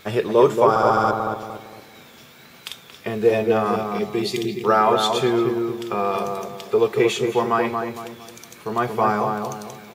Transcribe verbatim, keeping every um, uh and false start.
I hit load file, and then uh, it basically browsed to uh, the location for my for my file.